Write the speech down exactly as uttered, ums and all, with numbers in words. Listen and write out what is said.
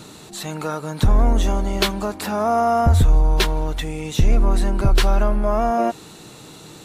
생각은 동전이란 같아서 뒤집어 생각하란 말